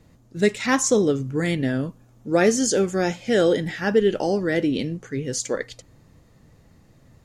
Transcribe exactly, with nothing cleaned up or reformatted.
The castle of Breno rises over a hill inhabited already in prehistoric times.